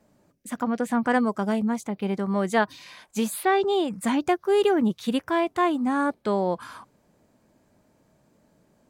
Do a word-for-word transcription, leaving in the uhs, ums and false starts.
坂本さんからも伺いましたけれども、じゃあ実際に在宅医療に切り替えたいなと